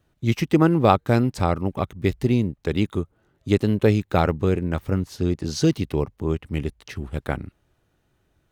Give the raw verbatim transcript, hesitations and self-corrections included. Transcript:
یہِ چھُ تِمَن واقعن ژھارنُک اکھ بہترین طریقہٕ یتٮ۪ن تۄہہِ کارٕبٲرۍ نفرن سۭتۍ ذٲتی طور پٲٹھۍ مِلِتھ چھِو ہٮ۪کان۔